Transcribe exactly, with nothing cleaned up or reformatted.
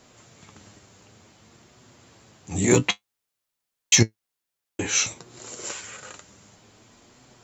ютуб